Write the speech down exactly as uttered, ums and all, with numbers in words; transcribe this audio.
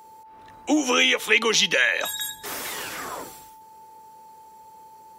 Ouvrir frigogidaire.